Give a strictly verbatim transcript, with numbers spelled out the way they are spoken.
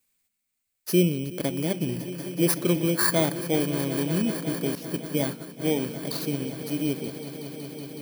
Тень непроглядна, лишь круглый шар полной луны, путаясь в ветвях голых осенних деревьев.